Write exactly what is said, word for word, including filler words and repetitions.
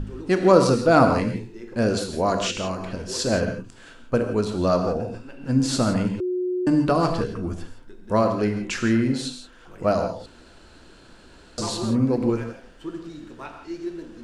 It was a valley, as the watchdog had said, but it was level and sunny and dotted with broadleaf trees, well, mingled with